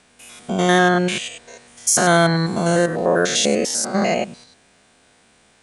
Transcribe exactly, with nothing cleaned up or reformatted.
and some other worksheets. Okay.